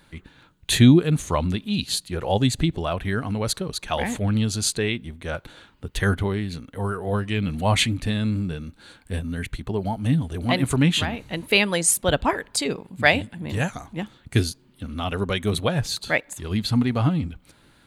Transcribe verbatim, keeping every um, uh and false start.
to and from the east. You had all these people out here on the West Coast. California's right. a state. You've got the territories and Oregon and Washington, and and there's people that want mail. They want and, information. Right, and families split apart too, right? I mean, yeah, yeah, because you know, not everybody goes west. Right, you leave somebody behind.